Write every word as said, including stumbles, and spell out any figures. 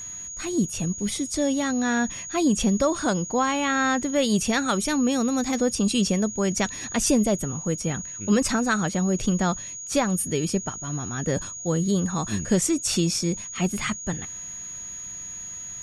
他以前不是这样啊，他以前都很乖啊，对不对？以前好像没有那么太多情绪，以前都不会这样啊，现在怎么会这样？嗯、我们常常好像会听到这样子的有些爸爸妈妈的回应哈、嗯，可是其实孩子他本来